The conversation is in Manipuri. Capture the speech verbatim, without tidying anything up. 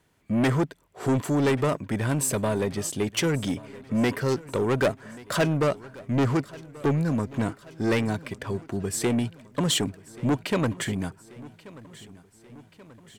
ꯃꯤꯍꯨꯠ ꯍꯨꯝꯐꯨ ꯂꯩꯕ ꯕꯤꯙꯥꯟ ꯁꯚꯥ ꯂꯦꯖꯤꯁꯂꯦꯆꯔꯒꯤ ꯃꯤꯈꯜ ꯇꯧꯔꯒ ꯈꯟꯕ ꯃꯤꯍꯨꯠ ꯄꯨꯝꯅꯃꯛꯅ ꯂꯩꯉꯥꯛꯀꯤ ꯊꯧ ꯄꯨꯕ ꯁꯦꯝꯃꯤ ꯑꯃꯁꯨꯡ ꯃꯨꯈ꯭ꯌ ꯃꯟꯇ꯭ꯔꯤꯅ